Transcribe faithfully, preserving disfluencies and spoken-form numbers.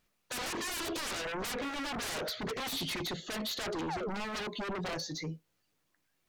Gallo regularly works with the Institute of French Studies at New York University.